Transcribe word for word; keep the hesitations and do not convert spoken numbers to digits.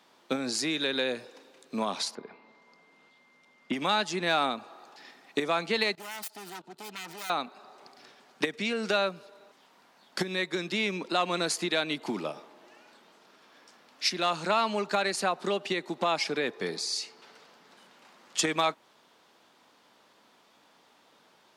în zilele noastre. Imaginea Evangheliei de astăzi o putem avea, de pildă, când ne gândim la Mănăstirea Nicula și la hramul care se apropie cu pași repezi. Ce m-a